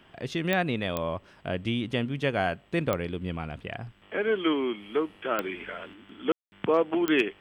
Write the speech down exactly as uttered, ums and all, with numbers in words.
အရှင်မြတ်အနေနဲ့ရောဒီအကြံပြုချက်ကတင့်တော်တယ်လို့မြင်ပါလားဗျာအဲ့ဒါလို့လောက်တာတွေဟာလောက်ပါဘူးတဲ့